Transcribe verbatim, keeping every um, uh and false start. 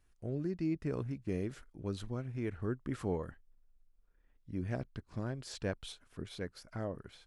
Only detail he gave was what he had heard before. You had to climb steps for six hours.